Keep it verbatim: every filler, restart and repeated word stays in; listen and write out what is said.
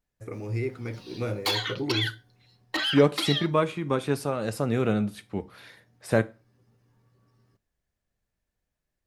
pra morrer, como é que. Mano, é cabuloso. Pior que sempre bate, bate essa, essa neura, né? Do tipo, será